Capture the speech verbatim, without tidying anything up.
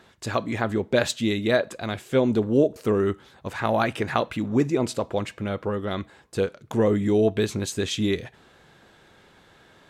to help you have your best year yet. And I filmed a walkthrough of how I can help you with the Unstoppable Entrepreneur Program to grow your business this year.